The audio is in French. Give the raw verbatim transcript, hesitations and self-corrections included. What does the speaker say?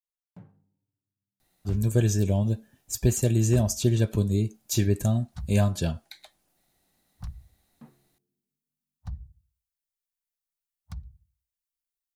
De Nouvelle-Zélande, spécialisé en style japonais, tibétain et indien.